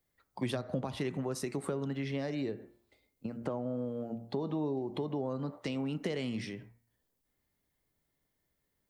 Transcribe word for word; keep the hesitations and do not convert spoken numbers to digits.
que eu já compartilhei com você que eu fui aluno de engenharia. Então, todo, todo ano tem o Interenge.